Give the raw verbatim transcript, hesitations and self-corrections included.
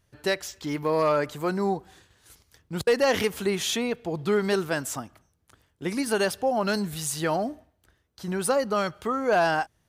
texte qui va, qui va nous, nous aider à réfléchir pour deux mille vingt-cinq. L'Église de l'Espoir, on a une vision qui nous aide un peu à